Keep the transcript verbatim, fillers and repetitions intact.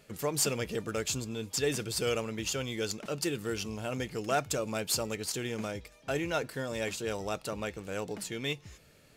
From CinemaCam Productions, and in today's episode I'm going to be showing you guys an updated version on how to make your laptop mic sound like a studio mic. I do not currently actually have a laptop mic available to me,